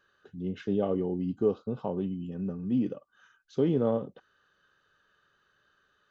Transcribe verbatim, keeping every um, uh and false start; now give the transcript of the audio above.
肯定是要有一个很好的语言能力的。所以呢，